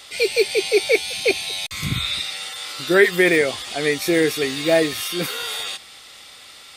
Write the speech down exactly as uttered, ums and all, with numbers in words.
Great video. I mean, seriously, you guys.